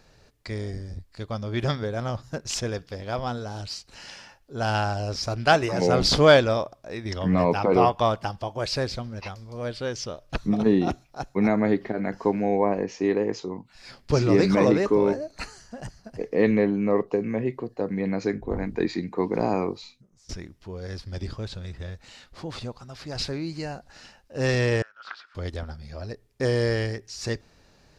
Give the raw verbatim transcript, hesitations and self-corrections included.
que, que cuando vino en verano se le pegaban las, las sandalias al Oh, suelo. Y digo, hombre, no, pero tampoco, tampoco es eso, hombre, tampoco es eso. mi- una mexicana, ¿cómo va a decir eso? Pues lo Si en dijo, lo dijo, ¿eh? México, en el norte de México también hacen cuarenta y cinco grados. Sí, pues me dijo eso, me dice, uff, yo cuando fui a Sevilla, eh, no sé si fue ella una amiga, ¿vale? Eh, se